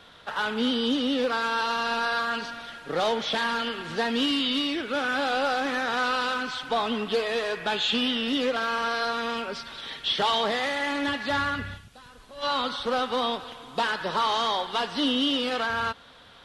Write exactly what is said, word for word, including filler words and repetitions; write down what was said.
امیر است روشن ضمیر است بانگ بشیر است شاه نجم در خسرو و بدها وزیر است